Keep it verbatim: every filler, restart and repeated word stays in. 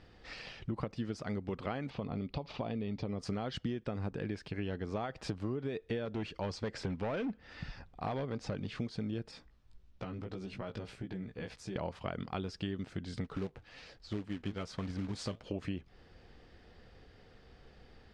lukratives Angebot rein von einem Topverein, der international spielt. Dann hat Eldis Kiriya gesagt, würde er durchaus wechseln wollen. Aber wenn es halt nicht funktioniert, dann wird er sich weiter für den F C aufreiben. Alles geben für diesen Club, so wie wir das von diesem Musterprofi